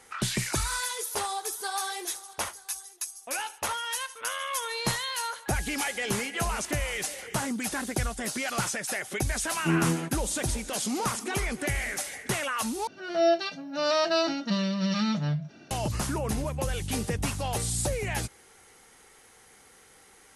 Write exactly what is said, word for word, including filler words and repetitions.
Aquí Michael Niño Vázquez, para invitarte que no te pierdas este fin de semana los éxitos más calientes de la lo nuevo del Quintetico. Sí es